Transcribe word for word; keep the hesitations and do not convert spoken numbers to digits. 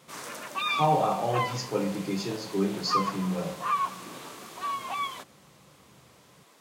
How are all these qualifications going to serve him well?